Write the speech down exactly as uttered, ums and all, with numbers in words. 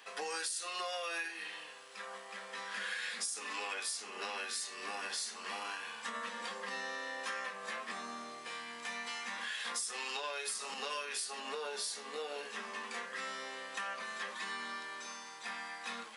Бой со мной, со мной, со мной, со мной, со мной. Со мной, со мной, со мной, со мной.